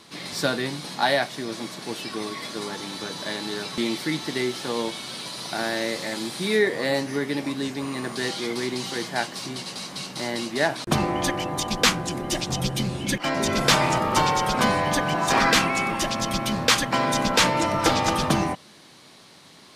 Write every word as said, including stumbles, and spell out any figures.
sudden. I actually wasn't supposed to go to the wedding, but I ended up being free today, so I am here and we're gonna be leaving in a bit. We're waiting for a taxi, and yeah.